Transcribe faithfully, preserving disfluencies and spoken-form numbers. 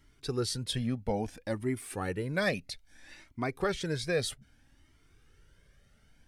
to listen to you both every Friday night. My question is this.